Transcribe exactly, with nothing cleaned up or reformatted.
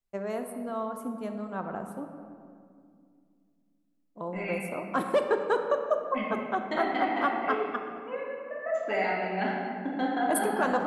¿Te ves no sintiendo un abrazo? ¿O un beso? No sé, amiga. Es que cuando